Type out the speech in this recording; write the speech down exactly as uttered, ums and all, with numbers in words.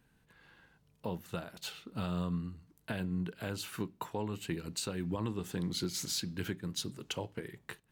of that. Um, and as for quality, I'd say one of the things is the significance of the topic.